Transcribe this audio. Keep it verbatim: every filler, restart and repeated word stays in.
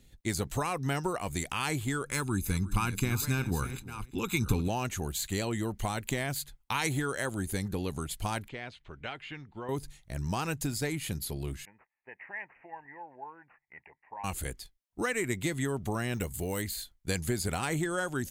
is a proud member of the I Hear Everything Podcast Network. Looking to launch or scale your podcast? I Hear Everything delivers podcast production, growth, and monetization solutions that transform your words into profit. Ready to give your brand a voice? Then visit I Hear Everything.